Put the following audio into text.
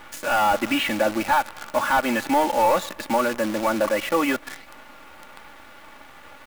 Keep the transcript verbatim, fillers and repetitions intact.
uh, division that we have of having small O's, smaller than the one that I show you,